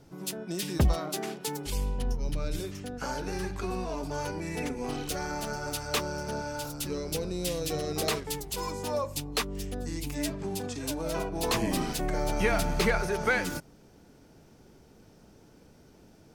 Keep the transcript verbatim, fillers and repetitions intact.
Need it back. For my life. Aliko, oh mommy, one time. Your money or your life. Yeah, yeah, c'est bête.